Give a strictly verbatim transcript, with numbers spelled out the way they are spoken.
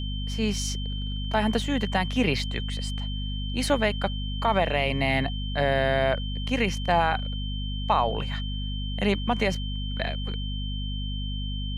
siis, tai häntä syytetään kiristyksestä. Isoveikka kavereineen öö, kiristää Paulia. Eli Matias,